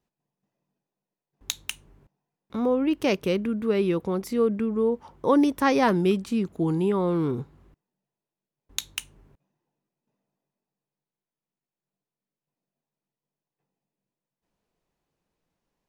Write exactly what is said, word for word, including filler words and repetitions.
Mo rí kẹ̀kẹ́ dúdú ẹyọ kan tí ó dúró, ó ní táyà méjì, kò ní ọrùn.